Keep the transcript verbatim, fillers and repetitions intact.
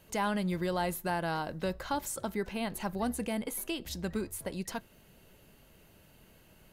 down and you realize that uh, the cuffs of your pants have once again escaped the boots that you tucked